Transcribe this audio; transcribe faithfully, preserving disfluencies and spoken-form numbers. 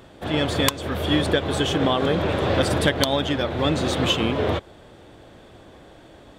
F D M stands for Fused Deposition Modeling. That's the technology that runs this machine.